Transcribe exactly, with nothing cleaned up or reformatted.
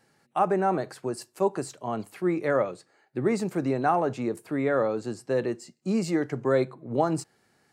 Abenomics was focused on three arrows. The reason for the analogy of three arrows is that it's easier to break one